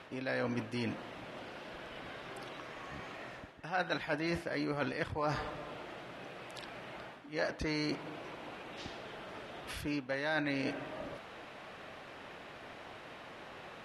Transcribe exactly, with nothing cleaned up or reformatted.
إلى يوم الدين. هذا الحديث أيها الإخوة يأتي في بيان